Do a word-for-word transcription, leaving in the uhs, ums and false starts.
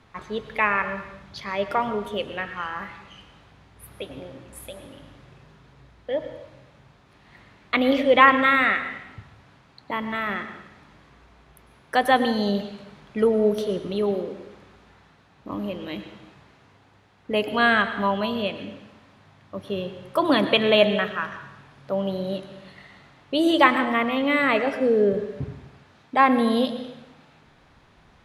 สาธิตการใช้กล้องรูเข็มนะคะสิ่งสิ่งปึ๊บอันนี้คือด้านหน้าด้านหน้าก็จะมีรูเข็มอยู่มองเห็นไหมเล็กมากมองไม่เห็นโอเคก็เหมือนเป็นเลนส์นะคะตรงนี้วิธีการทำงานง่ายๆก็คือด้านนี้